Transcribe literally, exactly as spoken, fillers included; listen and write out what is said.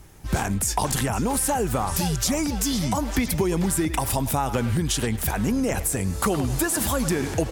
Band Adriano Salva, D J D an Beatboyer Musik a Fanfaren Hünschring Fanning Nerzing. Komm, diese Freude op